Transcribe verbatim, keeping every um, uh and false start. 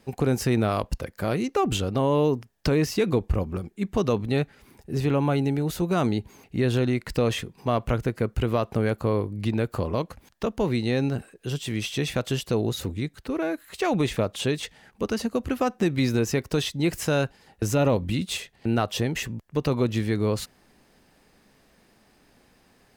konkurencyjna apteka i dobrze, no to jest jego problem i podobnie z wieloma innymi usługami. Jeżeli ktoś ma praktykę prywatną jako ginekolog, to powinien rzeczywiście świadczyć te usługi, które chciałby świadczyć, bo to jest jego prywatny biznes. Jak ktoś nie chce zarobić na czymś, bo to godzi w jego